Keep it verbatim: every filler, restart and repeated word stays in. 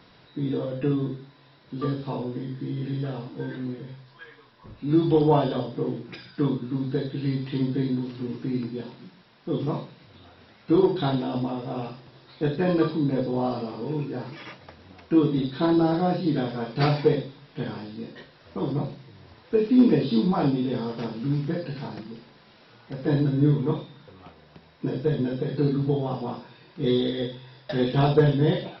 ပြီးတော့တို့လက်ဖောင်လေးပြီးရအောင်မယ်လူဘဝရောက်တော့တို့လူသက်ကလေးထိမ့်သိမ့်မှုဆိုပြီးရဟုတ်နော်တို့ခန္ဓာမှာကအတက်နှစ်ခုနဲ့သွားတာဟုတ်ရတို့ဒီခန္ဓာကရှိတာကဓာတ်ပဲတရားကြီးဟုတ်နော်တတိနဲ့ရှုမှတ်နေတဲ့ဟာကလူသက်တရားကြီးအတက်နှမျိုးနော်နဲ့တဲ့နဲ့တဲ့တို့လူဘဝမှာအဲဓာတ်ပဲနဲ့